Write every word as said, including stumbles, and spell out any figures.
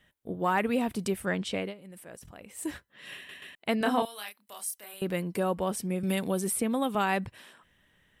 why do we have to differentiate it in the first place? And the whole like boss babe and girl boss movement was a similar vibe.